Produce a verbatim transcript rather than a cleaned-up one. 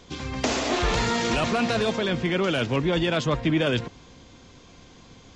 La planta de Opel en Figueruelas volvió ayer a su actividad.